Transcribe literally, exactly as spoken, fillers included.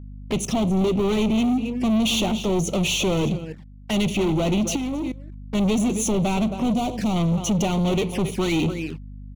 It's called Liberating from the Shackles of Should. And if you're ready to, then visit soulbatical dot com to download it for free.